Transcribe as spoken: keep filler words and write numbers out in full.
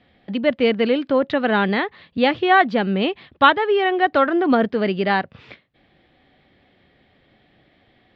அதிபர் தேர்தலில் தோற்றவரான யஹ்யா ஜம்மே பதவியிறங்க தொடர்ந்து மறுத்து வருகிறார்.